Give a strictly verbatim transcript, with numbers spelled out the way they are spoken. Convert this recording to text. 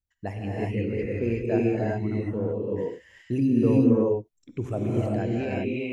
la gente te respeta, es un auto lindo, tu familia está bien.